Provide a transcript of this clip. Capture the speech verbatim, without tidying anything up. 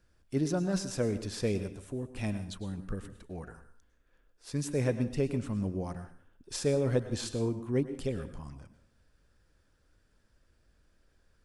It is unnecessary to say that the four cannons were in perfect order. Since they had been taken from the water, the sailor had bestowed great care upon them.